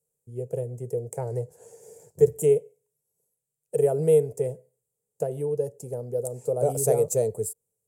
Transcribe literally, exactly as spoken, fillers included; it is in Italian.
e prendite un cane, perché realmente ti aiuta e ti cambia tanto la Però vita. Sai che c'è in questo